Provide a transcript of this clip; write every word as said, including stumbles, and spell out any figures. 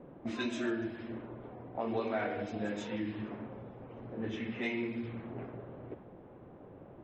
centered on what matters, and that's you, and that you came